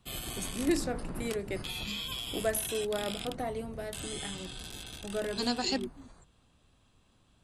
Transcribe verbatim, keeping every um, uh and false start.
بس بشرب كتير وكده وبس، وبحط عليهم بقى سم القهوة. وجربيه انا بحب.